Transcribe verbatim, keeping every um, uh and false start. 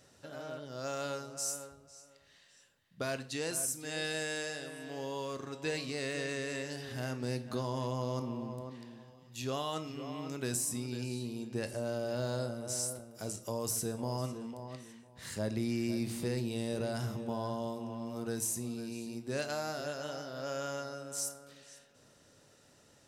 بر جسم مرده همگان جان رسیده است از آسمان، خلیفه رحمان رسیده است.